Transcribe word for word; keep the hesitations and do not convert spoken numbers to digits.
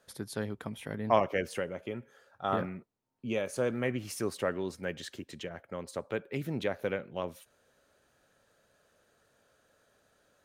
so he'll come straight in. Oh, okay, straight back in. Um, yeah. yeah, so maybe he still struggles and they just kick to Jack nonstop. But even Jack, they don't love.